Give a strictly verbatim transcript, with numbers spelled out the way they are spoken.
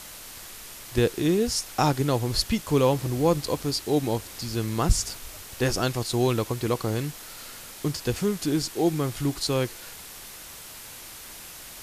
Der ist... Ah, genau, vom Speedcola-Raum von Wardens Office oben auf diesem Mast. Der ist einfach zu holen, da kommt ihr locker hin. Und der fünfte ist oben beim Flugzeug.